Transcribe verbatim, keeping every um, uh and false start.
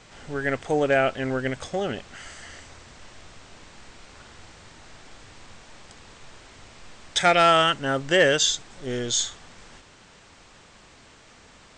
we're going to pull it out and we're going to clone it. Ta-da! Now this is